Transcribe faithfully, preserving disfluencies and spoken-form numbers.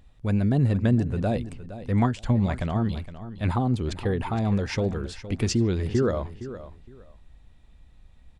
When the men had mended the dike, they marched home like an army, and Hans was carried high on their shoulders because he was a hero.